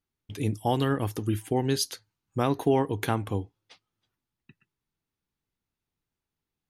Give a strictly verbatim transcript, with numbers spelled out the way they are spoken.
in honor of the reformist Melchor Ocampo.